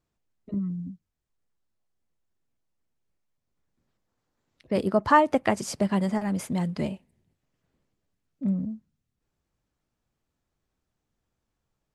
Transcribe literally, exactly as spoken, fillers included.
음. 그래, 이거 파할 때까지 집에 가는 사람 있으면 안 돼. 음.